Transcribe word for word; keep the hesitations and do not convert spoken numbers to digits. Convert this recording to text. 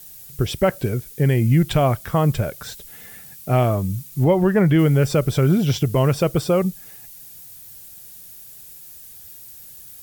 perspective in a Utah context. Um, what we're going to do in this episode, this is just a bonus episode.